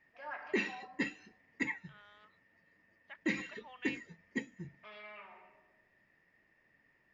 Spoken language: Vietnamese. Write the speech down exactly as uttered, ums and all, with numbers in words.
Kế hoạch kết hôn? Ờ, chắc không kết hôn em.